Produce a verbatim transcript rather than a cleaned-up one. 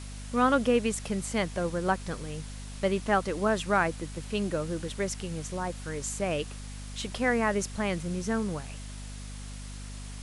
Ronald gave his consent, though reluctantly, but he felt it was right that the Fingo, who was risking his life for his sake, should carry out his plans in his own way.